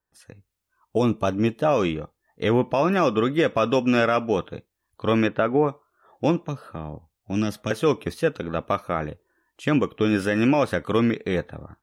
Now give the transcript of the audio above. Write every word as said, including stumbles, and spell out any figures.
Он подметал ее и выполнял другие подобные работы. Кроме того, он пахал. У нас в поселке все тогда пахали, чем бы кто ни занимался, кроме этого.